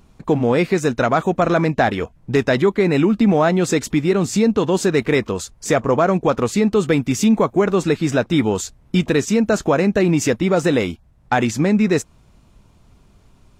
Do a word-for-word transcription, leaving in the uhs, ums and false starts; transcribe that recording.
como ejes del trabajo parlamentario. Detalló que en el último año se expidieron ciento doce decretos, se aprobaron cuatrocientos veinticinco acuerdos legislativos y trescientas cuarenta iniciativas de ley. Arizmendi destacó